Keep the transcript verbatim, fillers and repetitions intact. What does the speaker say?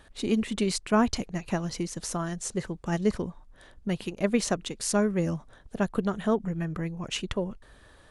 She introduced dry technicalities of science little by little, making every subject so real that I could not help remembering what she taught.